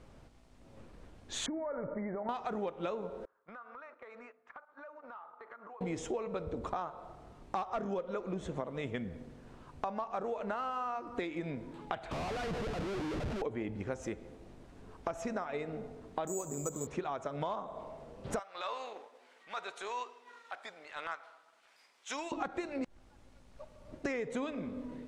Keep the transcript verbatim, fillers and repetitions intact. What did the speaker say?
sual pi donga arwat lo nang le kai ni that lo na te kan ro mi sual bantu kha a arwat lo Lucifer ni hin ama arwa nak te in athalai ti arwa atu ave bi khase asina in arwa ding batu thil a changma changlo ma chu atin mi angat chu atin mi te chun